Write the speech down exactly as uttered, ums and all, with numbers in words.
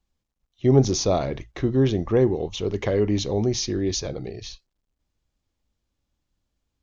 Humans aside, cougars and gray wolves are the coyote's only serious enemies.